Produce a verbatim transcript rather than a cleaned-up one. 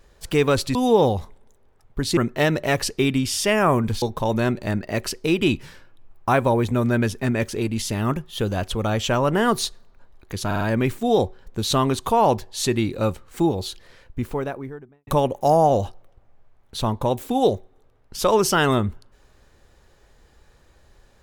gave us Dual. Proceed from M X eighty Sound. We'll call them M X eighty. I've always known them as M X eighty Sound, so that's what I shall announce, because I am a fool. The song is called City of Fools. Before that, we heard a band called All, a song called Fool. Soul Asylum.